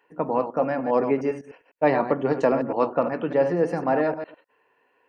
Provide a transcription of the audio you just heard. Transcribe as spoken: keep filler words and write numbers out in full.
का बहुत कम है, मॉर्गेजेस का यहाँ पर जो है चलन बहुत कम है। तो जैसे जैसे हमारे